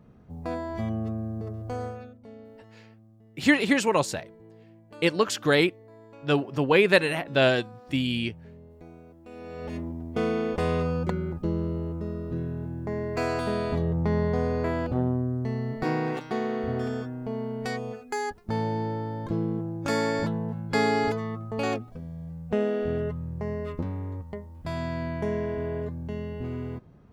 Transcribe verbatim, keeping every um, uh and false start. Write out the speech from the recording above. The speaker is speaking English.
Here, here's what I'll say. It looks great. The the way that it the the